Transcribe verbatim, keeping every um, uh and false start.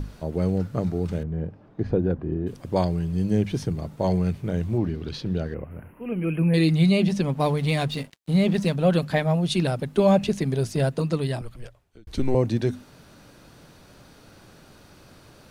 ဝိုင်းဝန်းပံ့ပိုးနိုင်တဲ့ကိစ္စရပ်တွေအပါအဝင်ငြိမ်းချမ်းဖြစ်စဉ်မှာပါဝင်နိုင်မှုတွေကိုလည်းရှင်းပြခဲ့ပါတယ်ခုလိုမျိုးလူငယ်တွေငြိမ်းချမ်းဖြစ်စဉ်မှာပါဝင်ခြင်းအဖြစ်ငြိမ်းချမ်းဖြစ်စဉ်ဘယ်လောက်တောင်ခိုင်မာမှုရှိလာပဲတွန်းအားဖြစ်စဉ်မျိုးဆရာသုံးသပ်လို့ရမလို့ခင်ဗျကျွန်တော်ဒီ